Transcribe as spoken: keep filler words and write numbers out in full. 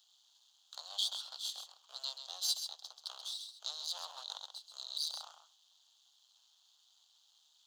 Конечно хочу. Мне бесит этот дождь. Нельзя гулять, нельзя.